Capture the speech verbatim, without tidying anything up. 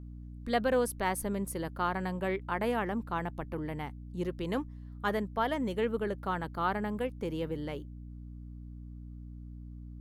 பிளெபரோஸ்பாஸமின் சில காரணங்கள் அடையாளம் காணப்பட்டுள்ளன, இருப்பினும் அதன் பல நிகழ்வுகளுக்கான காரணங்கள் தெரியவில்லை.